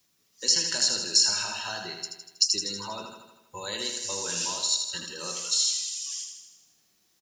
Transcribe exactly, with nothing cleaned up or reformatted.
Es el caso de Zaha Hadid, Stephen Hall o Eric Owen Moss, entre otros.